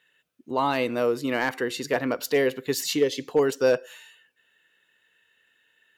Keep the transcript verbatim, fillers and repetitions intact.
line, those, you know, after she's got him upstairs, because she does, she pours the